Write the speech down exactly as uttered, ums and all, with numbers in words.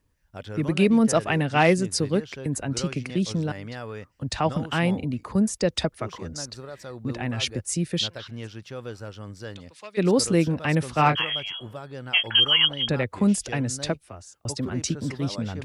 Wir begeben uns auf eine Reise zurück ins antike Griechenland und tauchen ein in die Kunst der Töpferkunst mit einer spezifischen Doch bevor wir loslegen, eine Frage unter der Kunst eines Töpfers aus dem antiken Griechenland.